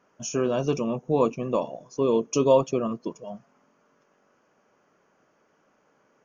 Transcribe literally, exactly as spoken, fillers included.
是来自整个库克群岛所有至高酋长的组成。